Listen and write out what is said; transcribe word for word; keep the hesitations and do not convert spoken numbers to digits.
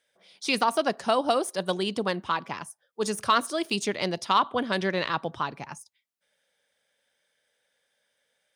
She is also the co-host of the Lead to Win podcast, which is constantly featured in the top one hundred in Apple Podcasts.